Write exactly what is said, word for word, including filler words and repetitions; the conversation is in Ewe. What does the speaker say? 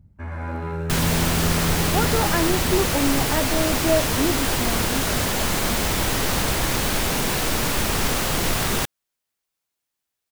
Woɖo anyikplu ene aɖewo ɖe nuɖukplɔ dzi.